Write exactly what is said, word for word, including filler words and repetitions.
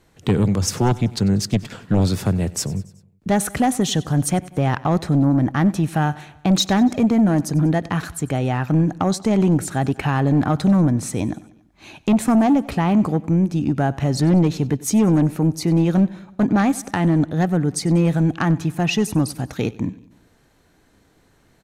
der irgendwas vorgibt, sondern es gibt lose Vernetzung. Das klassische Konzept der autonomen Antifa entstand in den neunzehnhundertachtziger Jahren aus der linksradikalen autonomen Szene. Informelle Kleingruppen, die über persönliche Beziehungen funktionieren und meist einen revolutionären Antifaschismus vertreten.